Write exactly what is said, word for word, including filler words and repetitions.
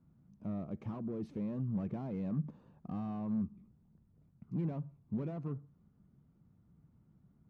uh, a Cowboys fan like I am, um, you know, whatever.